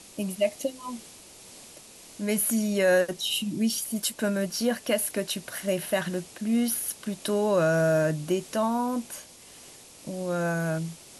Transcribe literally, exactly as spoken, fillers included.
Exactement. Mais si, euh, tu, oui, si tu peux me dire qu'est-ce que tu préfères le plus, plutôt euh, détente ou euh,